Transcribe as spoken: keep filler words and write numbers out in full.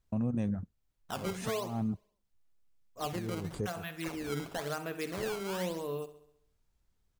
उन्होंने अभी तो अभी तो इंस्टा में भी इंस्टाग्राम में भी नहीं वो